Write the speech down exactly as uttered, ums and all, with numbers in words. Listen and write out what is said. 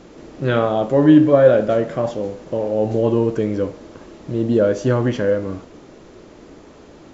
ya I'll probably buy like die cast or or or model things lor maybe ah see how rich I am ah